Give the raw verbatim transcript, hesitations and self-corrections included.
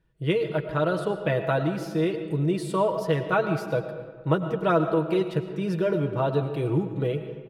ये अठारह सौ पैंतालीस से उन्नीस सौ सैंतालीस तक मध्य प्राँतों के छत्तीसगढ़ विभाजन के रूप में